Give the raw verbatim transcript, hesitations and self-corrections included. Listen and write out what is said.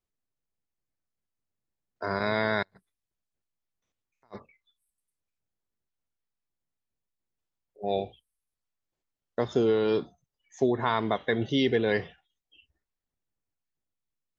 อ่าครับโอ้ก็คือ full time แบบเต็มที่ไปเลย